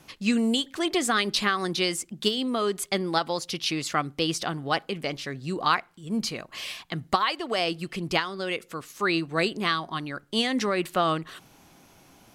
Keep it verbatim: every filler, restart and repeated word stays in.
Uniquely designed challenges, game modes, and levels to choose from based on what adventure you are into. And by the way, you can download it for free right now on your Android phone.